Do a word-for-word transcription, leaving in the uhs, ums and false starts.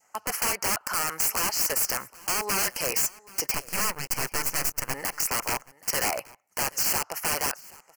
Shopify.com slash system, all lowercase, to take your retail business to the next level today. That's Shopify dot com.